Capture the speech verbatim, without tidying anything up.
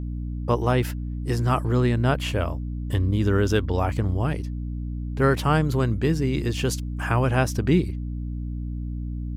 But life is not really a nutshell, and neither is it black and white. There are times when busy is just how it has to be.